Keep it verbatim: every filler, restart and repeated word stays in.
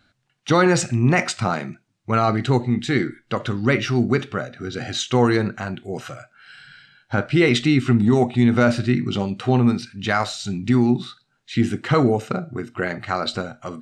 Join us next time when I'll be talking to Doctor Rachel Whitbread, who is a historian and author. Her PhD from York University was on tournaments, jousts and duels. She's the co-author, with Graham Callister, of